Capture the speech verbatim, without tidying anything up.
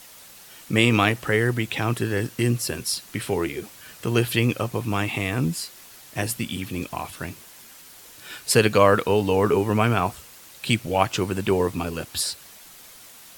May my prayer be counted as incense before you, the lifting up of my hands as the evening offering. Set a guard, O Lord, over my mouth. Keep watch over the door of my lips.